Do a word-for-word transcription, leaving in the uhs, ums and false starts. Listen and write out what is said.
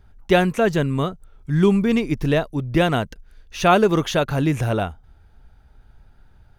त्यांचा जन्म लुंबिनी इथल्या उद्यानात शालवृक्षाखाली झाला.